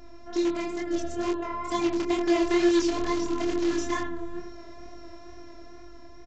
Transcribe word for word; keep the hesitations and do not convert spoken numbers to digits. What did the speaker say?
近代作室を在自宅野菜に紹介していただきました。